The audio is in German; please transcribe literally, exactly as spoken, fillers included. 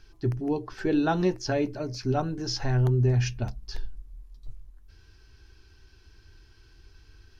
Magdeburg für lange Zeit als Landesherrn der Stadt.